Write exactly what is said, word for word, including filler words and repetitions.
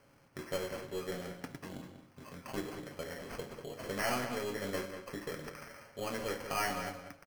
because we're going to be completely, if I can say, so now here we're going to make two changes. One is our timer.